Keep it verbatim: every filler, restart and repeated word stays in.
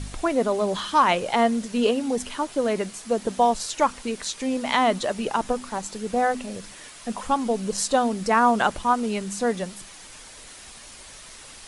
pointed a little high, and the aim was calculated so that the ball struck the extreme edge of the upper crest of the barricade, and crumbled the stone down upon the insurgents.